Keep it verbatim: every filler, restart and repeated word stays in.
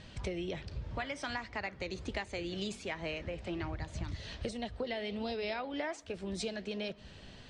este día. ¿Cuáles son las características edilicias de, de esta inauguración? Es una escuela de nueve aulas que funciona, tiene